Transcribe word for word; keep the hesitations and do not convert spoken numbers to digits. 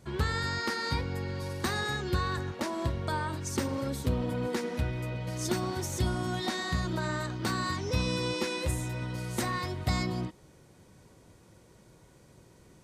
Mat, emak upah susu, susu lemak manis, santan.